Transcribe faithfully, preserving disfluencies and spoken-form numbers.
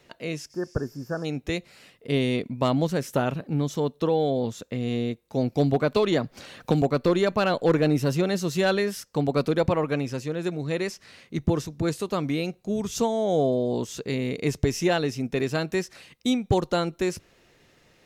Es que precisamente eh, vamos a estar nosotros eh, con convocatoria, convocatoria para organizaciones sociales, convocatoria para organizaciones de mujeres y por supuesto también cursos eh, especiales, interesantes, importantes